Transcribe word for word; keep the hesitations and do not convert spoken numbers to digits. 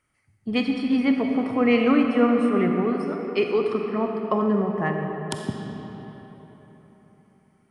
Il est utilisé pour contrôler l'oïdium sur les roses et autres plantes ornementales.